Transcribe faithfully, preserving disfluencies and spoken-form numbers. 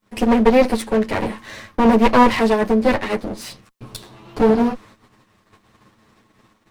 كيما البرير كتكون كاريه. المهم هادي اول حاجه غادي ندير، غادي نمشي ديري